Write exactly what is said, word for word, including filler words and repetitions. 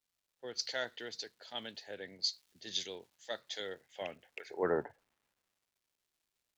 For its characteristic comment headings, a digital Fraktur font was ordered.